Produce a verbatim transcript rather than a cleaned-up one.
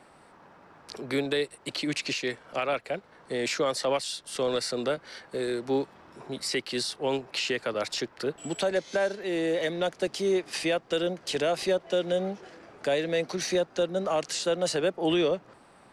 günde iki üç kişi ararken e, şu an savaş sonrasında e, bu sekiz on kişiye kadar çıktı. Bu talepler e, emlaktaki fiyatların, kira fiyatlarının, gayrimenkul fiyatlarının artışlarına sebep oluyor.